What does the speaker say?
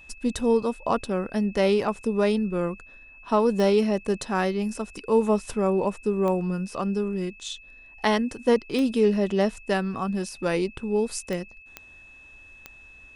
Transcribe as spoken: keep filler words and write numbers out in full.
We told of Otter and they of the Wainburg, how they had the tidings of the overthrow of the Romans on the ridge, and that Egil had left them on his way to Wulfstead.